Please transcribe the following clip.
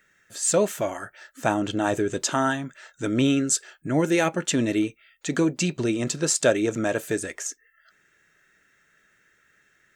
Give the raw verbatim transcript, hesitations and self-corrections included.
so far found neither the time, the means, nor the opportunity to go deeply into the study of metaphysics.